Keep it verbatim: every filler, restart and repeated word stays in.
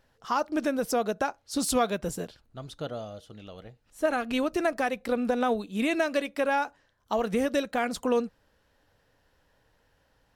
ಆತ್ಮೀಯತೆಯಿಂದ ಸ್ವಾಗತ, ಸುಸ್ವಾಗತ ಸರ್. ನಮಸ್ಕಾರ ಸುನಿಲ್ ಅವರೇ. ಸರ್, ಹಾಗೆ ಇವತ್ತಿನ ಕಾರ್ಯಕ್ರಮದಲ್ಲಿ ನಾವು ಹಿರಿಯ ನಾಗರಿಕರ ಅವರ ದೇಹದಲ್ಲಿ ಕಾಣಿಸ್ಕೊಳ್ಳುವಂಥ